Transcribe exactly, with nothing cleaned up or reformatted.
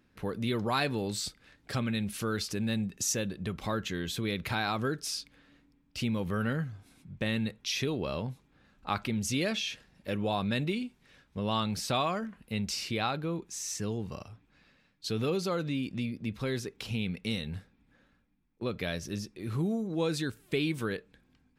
The arrivals coming in first, and then said departures. So we had Kai Havertz, Timo Werner, Ben Chilwell, Hakim Ziyech, Edouard Mendy, Malang Sarr, and Thiago Silva. So those are the, the, the players that came in. Look, guys, is who was your favorite